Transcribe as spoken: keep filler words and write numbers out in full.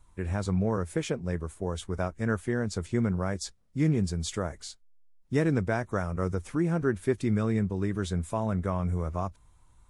It has a more efficient labor force without interference of human rights, unions and strikes. Yet in the background are the three hundred fifty million believers in Falun Gong who have opted